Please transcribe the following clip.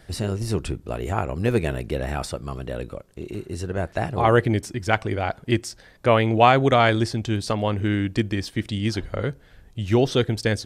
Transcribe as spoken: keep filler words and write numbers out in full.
I said, oh, this is all too bloody hard. I'm never going to get a house like mum and dad have got. Is it about that? Or? I reckon it's exactly that. It's going, why would I listen to someone who did this fifty years ago? Your circumstances